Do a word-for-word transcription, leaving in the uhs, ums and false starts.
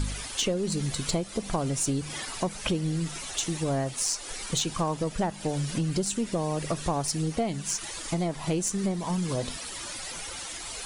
chosen to take the policy of clinging towards the Chicago platform in disregard of passing events and have hastened them onward.